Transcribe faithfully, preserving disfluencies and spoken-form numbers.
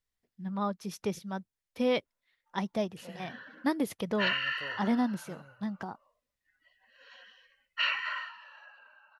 生落ちしてしまって会いたいですね。なんですけど、なるほど。あれなんですよ。うん。なんか、